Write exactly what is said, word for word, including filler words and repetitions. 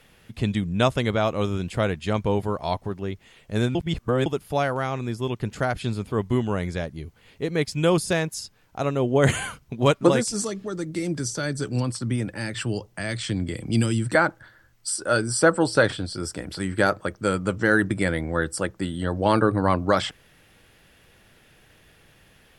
can do nothing about other than try to jump over awkwardly, and then there'll be people that fly around in these little contraptions and throw boomerangs at you. It makes no sense. I don't know where, what, but like... this is like where the game decides it wants to be an actual action game. You know, you've got uh, several sections to this game. So you've got like the, the very beginning where it's like the you're wandering around Russia.